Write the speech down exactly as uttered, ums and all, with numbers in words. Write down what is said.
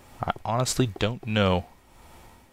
I honestly don't know.